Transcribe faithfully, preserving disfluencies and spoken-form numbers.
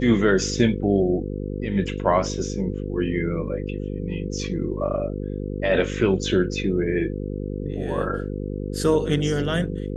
do very simple image processing for you, like if you need to uh, add a filter to it, yeah. or so in your line